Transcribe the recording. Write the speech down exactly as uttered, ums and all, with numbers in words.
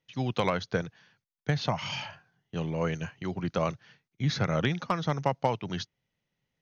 juutalaisten Pesach, jolloin juhlitaan Israelin kansan vapautumista